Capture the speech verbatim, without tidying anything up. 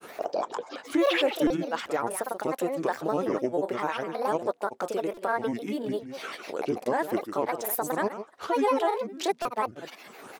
في رحلة البحث عن صفقات ضخمة يروبها عن الطاقة للطالبين، وبالتالي القارة السمراء خيارا جذابا.